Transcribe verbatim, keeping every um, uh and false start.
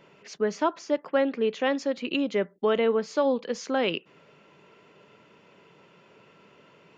were subsequently transferred to Egypt, where they were sold as slaves.